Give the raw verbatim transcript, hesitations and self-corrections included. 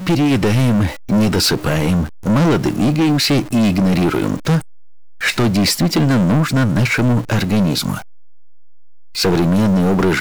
переедаем, недосыпаем, мало двигаемся и игнорируем то, что действительно нужно нашему организму. Современный образ